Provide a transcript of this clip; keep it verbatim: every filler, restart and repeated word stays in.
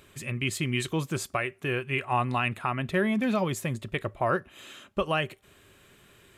N B C musicals despite the the online commentary, and there's always things to pick apart, but like